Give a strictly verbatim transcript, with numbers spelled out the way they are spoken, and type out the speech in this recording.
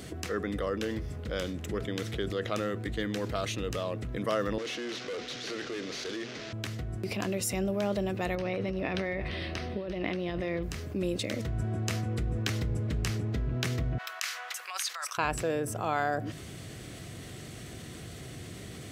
urban gardening and working with kids, I kind of became more passionate about environmental issues, but specifically in the city. You can understand the world in a better way than you ever would in any other major. Most of our classes are